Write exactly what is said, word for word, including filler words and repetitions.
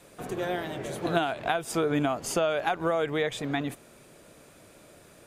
together and it just works? No, absolutely not. So at Rode, we actually manufacture